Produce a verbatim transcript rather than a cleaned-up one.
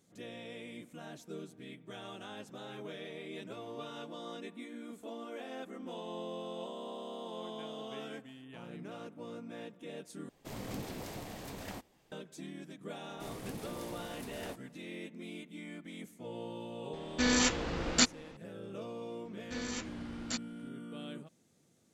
Day flashed those big brown eyes my way, and oh, I wanted you forevermore. Now, baby, I'm not one that gets stuck to the ground, and though I never did meet you before, I said hello, Mary.